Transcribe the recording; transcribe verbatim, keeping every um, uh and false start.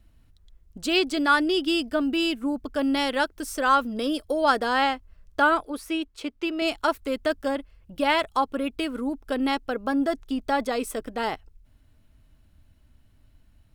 जे जनानी गी गंभीर रूप कन्नै रक्तस्राव नेईं होआ दा ऐ, तां उस्सी छित्तिमें हफ्ते तक्कर गैर आपरेटिव रूप कन्नै प्रबंधत कीता जाई सकदा ऐ।